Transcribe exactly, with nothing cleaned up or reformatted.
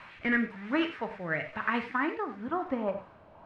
and I'm grateful for it, but I find a little bit